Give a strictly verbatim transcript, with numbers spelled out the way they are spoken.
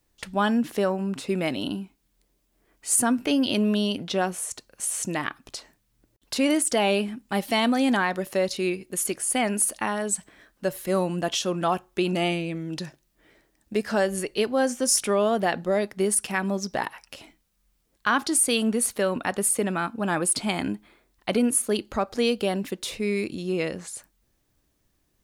One film too many. Something in me just snapped. To this day, my family and I refer to The Sixth Sense as the film that shall not be named, because it was the straw that broke this camel's back. After seeing this film at the cinema when I was ten, I didn't sleep properly again for two years.